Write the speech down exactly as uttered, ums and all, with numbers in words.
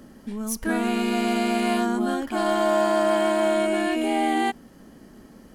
will Spring come will come again.